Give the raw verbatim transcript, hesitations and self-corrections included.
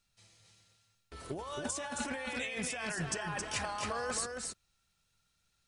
What's happening, Insider dot comers?